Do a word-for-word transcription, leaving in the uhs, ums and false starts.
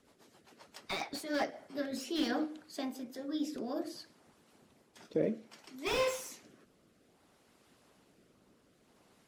Uh, so it goes here, since it's a resource. Okay. This